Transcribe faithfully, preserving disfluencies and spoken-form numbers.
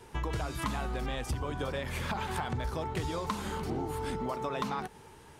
Cobra al final de mes y voy de oreja, mejor que yo. Uf, guardo la imagen.